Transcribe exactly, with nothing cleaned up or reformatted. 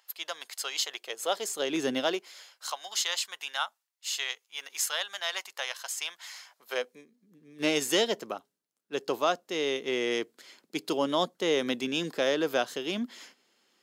התפקיד המקצועי שלי כאזרח ישראלי, זה נראה לי חמור שיש מדינה שישראל מנהלת איתה יחסים ונעזרת בה לטובת אה, אה, פתרונות אה, מדיניים כאלה ואחרים,